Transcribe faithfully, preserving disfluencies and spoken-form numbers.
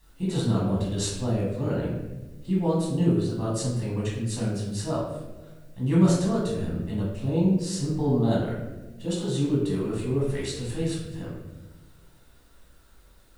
He does not want a display of learning. He wants news about something which concerns himself, and you must tell it to him in a plain, simple manner, just as you would do if you were face to face with him.